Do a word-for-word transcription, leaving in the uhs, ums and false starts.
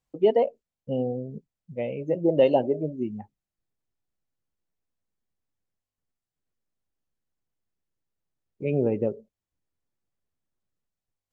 Tôi biết đấy. Ừ, cái diễn viên đấy là diễn viên gì nhỉ? Cái người được